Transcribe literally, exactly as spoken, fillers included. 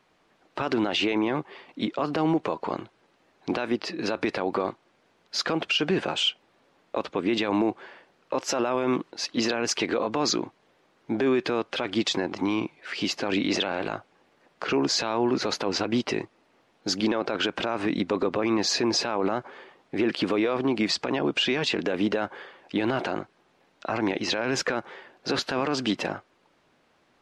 Padł na ziemię i oddał mu pokłon. Dawid zapytał go: skąd przybywasz? Odpowiedział mu: ocalałem z izraelskiego obozu. Były to tragiczne dni w historii Izraela. Król Saul został zabity. Zginął także prawy i bogobojny syn Saula, wielki wojownik i wspaniały przyjaciel Dawida, Jonatan. Armia izraelska została rozbita.